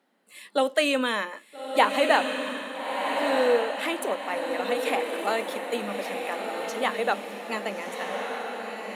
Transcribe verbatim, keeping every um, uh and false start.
เราธีมอ่ะอยากให้แบบคือให้โจทย์ไปแล้วให้แขกแล้วก็คิดธีมมาประชันกันฉันอยากให้แบบงานแต่งงานฉัน